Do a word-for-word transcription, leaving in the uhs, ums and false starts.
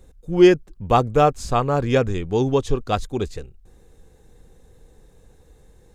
Kuwait, Baghdad, সানা, রিয়াধে বহু বছর কাজ করেছেন